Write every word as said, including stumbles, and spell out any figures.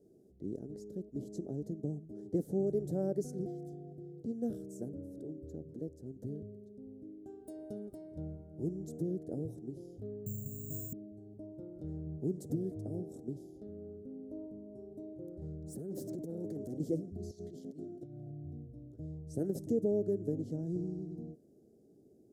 Die Angst trägt mich zum alten Baum, der vor dem Tageslicht die Nacht sanft unter Blättern birgt. Und birgt auch mich, und birgt auch mich. Sanft geborgen, wenn ich ängstlich bin, sanft geborgen, wenn ich ein